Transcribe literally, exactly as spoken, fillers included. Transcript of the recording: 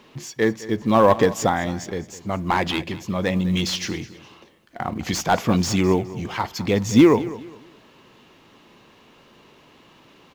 It's, it's, it's not rocket science, it's not magic, it's not any mystery. Um, if you start from zero, you have to get zero.